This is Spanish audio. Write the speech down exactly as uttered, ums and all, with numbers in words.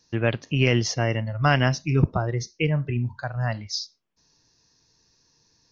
Albert y Elsa eran hermanas y los padres eran primos carnales.